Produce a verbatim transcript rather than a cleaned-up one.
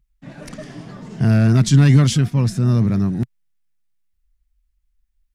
E, znaczy najgorszy w Polsce, no dobra, no.